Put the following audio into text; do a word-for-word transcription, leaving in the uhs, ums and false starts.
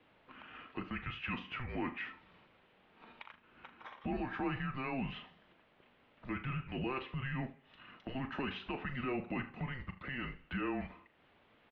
I think it's just too much. What I'm gonna try here now is, I did it in the last video, I'm gonna try stuffing it out by putting the pan down